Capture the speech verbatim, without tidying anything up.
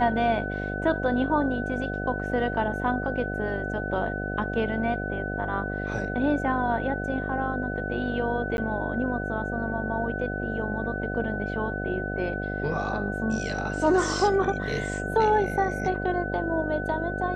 でちょっと日本に一時帰国するからさんかげつちょっと空けるねって言ったら、はい、えー、じゃあ家賃払わなくていいよ、でも荷物はそのまま置いてっていいよ、戻ってくるんでしょって言って、うわあのそのいやそのままそういさせてくれて、もうめちゃめちゃ